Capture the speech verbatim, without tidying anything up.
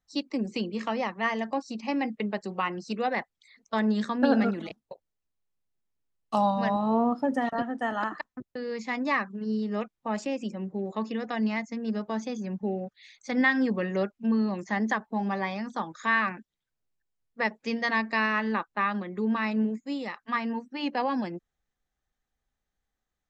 คิดถึงสิ่งที่เขาอยากได้ แล้วก็คิดให้มันเป็นปัจจุบัน คิดว่าแบบตอนนี้เขาเอมีมันอยู่แล้อ ว ๆ อ๋อ เหมือน เข้าใจแล้ว เข้าใจแล้ว คือฉันอยากมีรถ Porsche สีชมพู เขาคิดว่าตอนเนี้ยฉันมีรถ Porsche สีชมพู ฉันนั่งอยู่บนรถ มือของฉันจับพวงมาลัยทั้งสองข้าง แบบจินตนาการหลับตาเหมือนดู Mind Movie อะ Mind Movie แปลว่าเหมือน